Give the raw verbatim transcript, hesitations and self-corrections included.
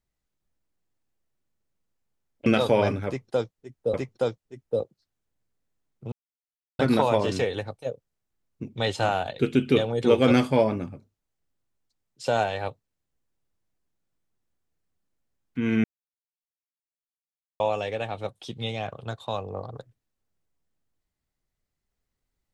พระนครมันครับติ๊กตอกติ๊กตอกติ๊กตอกติ๊กตอกพนคระนครรเฉยๆเลยครับแค่ไม่ใช่จุดจุดจุดยังไม่ถูแล้วกครับก็นครนะครับใช่ครับอืมรออะไรก็ได้ครับแบบคิดง่ายๆว่านครรออะไร